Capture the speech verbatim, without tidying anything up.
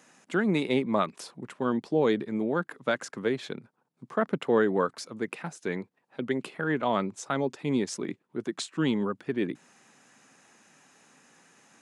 During the eight months which were employed in the work of excavation, the preparatory works of the casting had been carried on simultaneously with extreme rapidity.